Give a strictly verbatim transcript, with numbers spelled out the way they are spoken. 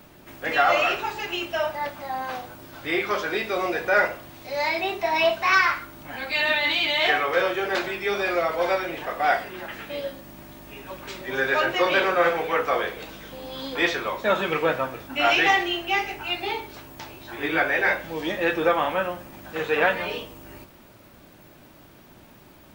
Venga, habla. ¿Y Joselito? ¿Y Joselito dónde está? Joselito está. No quiere venir, ¿eh? Que lo veo yo en el vídeo de la boda de mis papás. Sí. Y desde entonces no nos hemos vuelto a ver. Sí. Díselo. Sí, no soy vergüenza, hombre. ¿De la niña que tiene? Sí, la nena. Muy bien, es de tu edad más o menos. De seis años.